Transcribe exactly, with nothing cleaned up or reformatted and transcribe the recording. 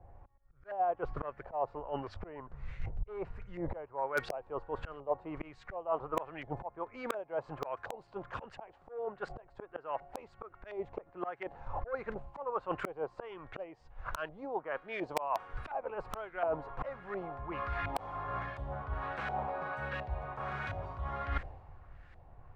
there just above the castle on the screen. If you go to our website, fieldsportschannel dot t v, scroll down to the bottom, you can pop your email address into our constant contact form. Just next to it there's our Facebook page, click to like it, or you can follow us on Twitter, same place, and you will get news of our fabulous programs every week.